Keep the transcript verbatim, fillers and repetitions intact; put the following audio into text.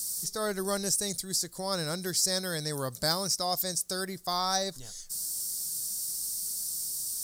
He started to run this thing through Saquon and under center, and they were a balanced offense, thirty-five. Yeah.